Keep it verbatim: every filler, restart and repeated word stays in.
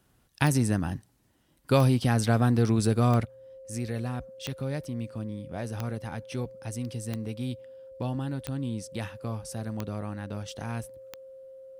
عزیز من، گاهی که از روند روزگار زیر لب شکایتی می‌کنی و اظهار تعجب از اینکه زندگی با من و تو نیز گهگاه سر مدارا نداشته است،